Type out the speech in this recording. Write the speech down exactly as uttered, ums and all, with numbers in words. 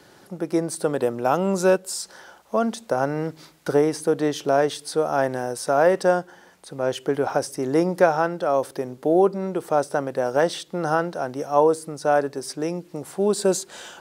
Beginnst du mit dem Langsitz und dann drehst du dich leicht zu einer Seite. Zum Beispiel, du hast die linke Hand auf den Boden, du fasst dann mit der rechten Hand an die Außenseite des linken Fußes